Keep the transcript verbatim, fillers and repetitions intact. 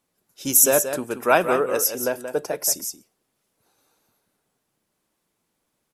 he said to the driver as he left the taxi.